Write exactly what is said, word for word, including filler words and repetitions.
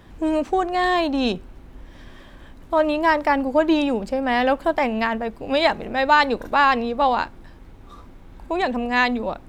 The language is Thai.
มึงพูดง่ายดิตอนนี้งานการกูก็ดีอยู่ใช่ไหมแล้วถ้าแต่งงานไปกูไม่อยากเป็นแม่บ้านอยู่กับบ้านนี้เปล่าอะกูอยากทำงานอยู่อะ